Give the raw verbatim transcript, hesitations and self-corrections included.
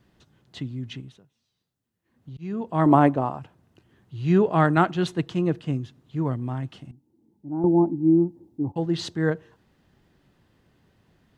to you, Jesus. You are my God. You are not just the King of Kings. You are my King. And I want you, your Holy Spirit,